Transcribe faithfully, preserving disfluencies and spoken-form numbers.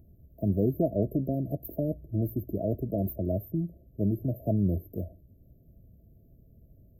An welcher Autobahnabfahrt muss ich die Autobahn verlassen, wenn ich nach Hamm möchte?